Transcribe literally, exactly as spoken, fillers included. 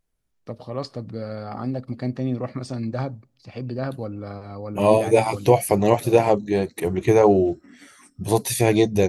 طب خلاص، طب آه، عندك مكان تاني نروح مثلا دهب؟ تحب دهب ولا ولا بعيد اه، عليك دهب ولا تحفة. انا رحت دهب ج- قبل كده وانبسطت فيها جدا.